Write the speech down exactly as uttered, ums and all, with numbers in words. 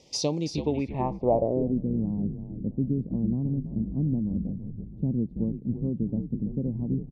So many people we pass throughout our everyday lives, the figures are anonymous and unmemorable. Chadwick's work encourages us to consider how we